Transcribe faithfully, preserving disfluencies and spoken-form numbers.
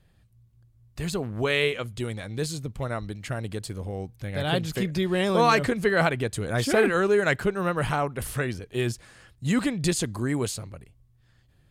There's a way of doing that, and this is the point I've been trying to get to the whole thing. And I, I just keep derailing. Well, you. I couldn't figure out how to get to it. And I sure. said it earlier, and I couldn't remember how to phrase it. Is you can disagree with somebody.